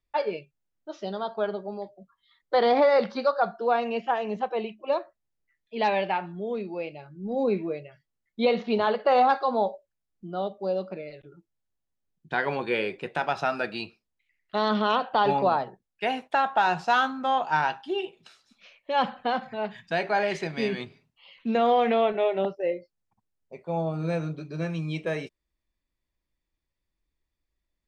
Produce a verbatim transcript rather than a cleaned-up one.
Hayek, no sé, no me acuerdo cómo, pero es el chico que actúa en esa, en esa película y la verdad, muy buena, muy buena. Y el final te deja como, no puedo creerlo. Está como que, ¿qué está pasando aquí? Ajá, tal como, cual. ¿Qué está pasando aquí? ¿Sabes cuál es ese meme? Sí. No, no, no, no sé. Es como de una, de una niñita